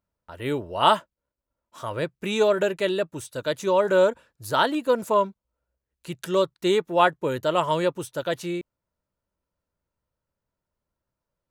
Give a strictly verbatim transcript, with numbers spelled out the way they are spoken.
आरे व्वा! हांवें प्री ऑर्डर केल्ल्या पुस्तकाची ऑर्डर जाली कन्फर्म. कितलो तेंप वाट पळयतालों हांव ह्या पुस्तकाची.